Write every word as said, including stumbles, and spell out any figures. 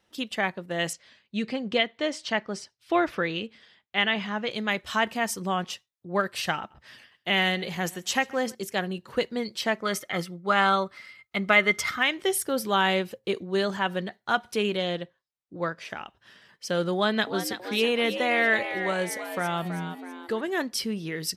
keep track of this. You can get this checklist for free. And I have it in my podcast launch workshop. And it has the checklist. It's got an equipment checklist as well. And by the time this goes live, it will have an updated workshop. So the one that was, one that created, was created there was from, from going on two years